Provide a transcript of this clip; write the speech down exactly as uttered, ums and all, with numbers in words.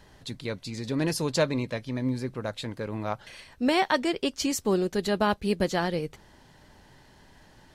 चुकी अब चीजें जो मैंने सोचा भी नहीं था कि मैं म्यूजिक प्रोडक्शन करूंगा। मैं अगर एक चीज बोलूं तो जब आप ये बजा रहे थे